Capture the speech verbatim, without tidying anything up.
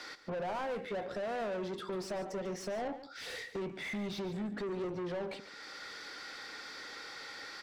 Voilà, et puis après, euh, j'ai trouvé ça intéressant. Et puis j'ai vu qu'il y a des gens qui